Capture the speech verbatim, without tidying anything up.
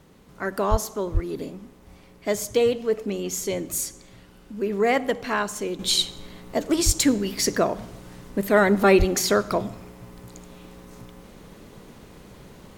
Our gospel reading has stayed with me since we read the passage at least two weeks ago with our inviting circle.